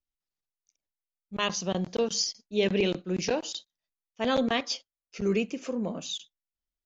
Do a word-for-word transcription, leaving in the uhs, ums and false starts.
Març ventós i abril plujós fan el maig florit i formós.